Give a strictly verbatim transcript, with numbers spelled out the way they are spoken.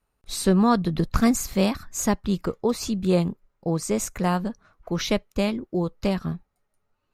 Ce mode de transfert s'applique aussi bien aux esclaves qu'aux cheptels ou aux terres.